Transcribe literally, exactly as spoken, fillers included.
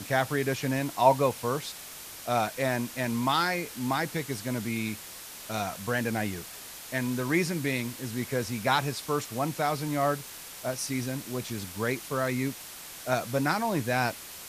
McCaffrey edition in, I'll go first. Uh, and and my my pick is going to be uh, Brandon Ayuk. And the reason being is because he got his first one thousand yard uh, season, which is great for Ayuk. Uh, but not only that,